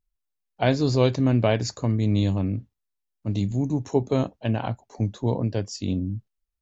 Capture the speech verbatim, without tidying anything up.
Also sollte man beides kombinieren und die Voodoo-Puppe einer Akupunktur unterziehen.